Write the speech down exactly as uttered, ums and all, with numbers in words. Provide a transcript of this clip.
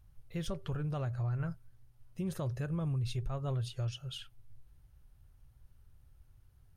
És al torrent de la Cabana, dins del terme municipal de les Llosses.